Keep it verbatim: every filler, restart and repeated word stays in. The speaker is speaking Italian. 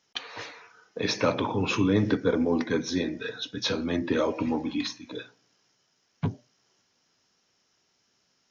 È stato consulente per molte aziende, specialmente automobilistiche.